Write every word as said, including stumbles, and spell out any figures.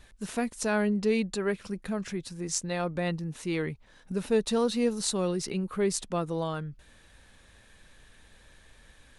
The facts are indeed directly contrary to this now abandoned theory. The fertility of the soil is increased by the lime.